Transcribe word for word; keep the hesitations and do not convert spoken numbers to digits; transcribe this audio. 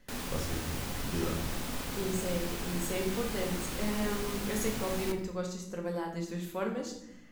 Isso é, isso é importante. Um, eu sei que obviamente tu gostas de trabalhar das duas formas,